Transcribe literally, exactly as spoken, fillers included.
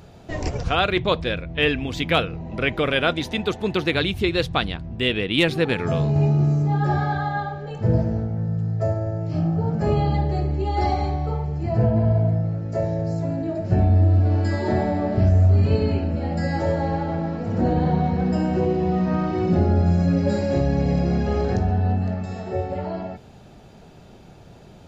Harry Potter, el musical, recorrerá distintos puntos de Galicia y de España. Deberías de verlo.